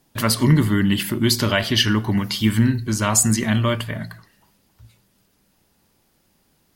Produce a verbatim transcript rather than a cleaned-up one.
Etwas ungewöhnlich für österreichische Lokomotiven besaßen sie ein Läutwerk.